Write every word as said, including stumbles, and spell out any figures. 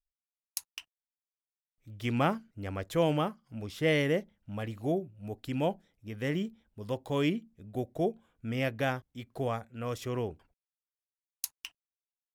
ngima, nyama choma, mucere, marigu, mukimo, githeri, muthokoi, nguku, mianga, ikwa na ucuru.